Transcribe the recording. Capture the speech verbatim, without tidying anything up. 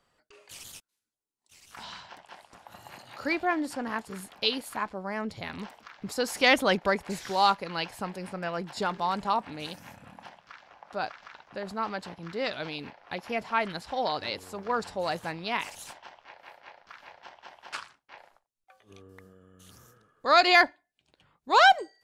Creeper, I'm just gonna have to ASAP around him. I'm so scared to like break this block and like something's gonna like jump on top of me. But there's not much I can do. I mean, I can't hide in this hole all day. It's the worst hole I've done yet. We're out here! Run!